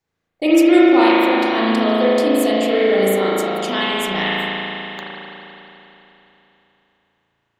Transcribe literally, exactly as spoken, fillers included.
Things grew quiet for a time until a thirteenth century renaissance of Chinese math.